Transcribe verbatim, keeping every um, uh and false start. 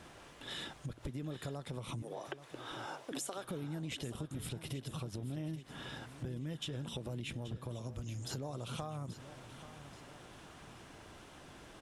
מקפידים על קלה כבחמורה. בסך הכל עניין השתייכות מפלגתית וכדומה, באמת שאין חובה לשמוע בכל הרבנים. זה לא הלכה.